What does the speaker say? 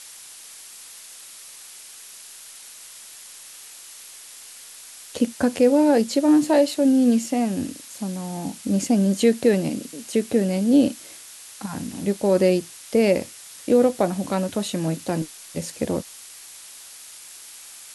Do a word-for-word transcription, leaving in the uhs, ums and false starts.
きっかけは一番最初ににせん、そのにせんじゅうきゅうねん、じゅうきゅうねんにあの旅行で行って、ヨーロッパの他の都市も行ったんですけど、